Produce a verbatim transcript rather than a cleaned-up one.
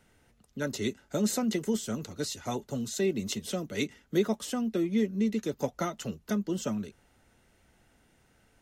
因此，響新政府上台嘅時候，同四年前相比，美國相對於呢啲嘅國家從根本上嚟